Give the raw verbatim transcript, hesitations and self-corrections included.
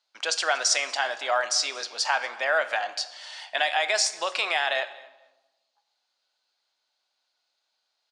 just around the same time that the R N C was, was having their event. And I, I guess looking at it,